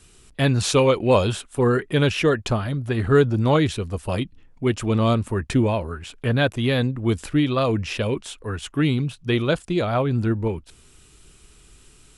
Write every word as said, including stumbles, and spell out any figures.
And so it was, for in a short time they heard the noise of the fight, which went on for two hours, and at the end, with three loud shouts or screams, they left the isle in their boats.